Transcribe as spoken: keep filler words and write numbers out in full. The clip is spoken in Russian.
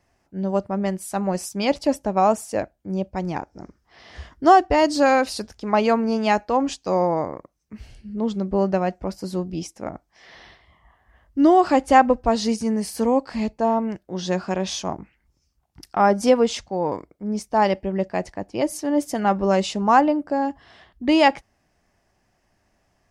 Но вот момент с самой смертью оставался непонятным. Но, опять же, все-таки мое мнение о том, что нужно было давать просто за убийство. Но хотя бы пожизненный срок – это уже хорошо. А девочку не стали привлекать к ответственности, она была еще маленькая, да и активная.